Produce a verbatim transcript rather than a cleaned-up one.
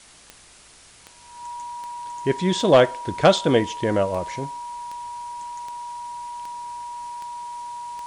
If you select the Custom H T M L option,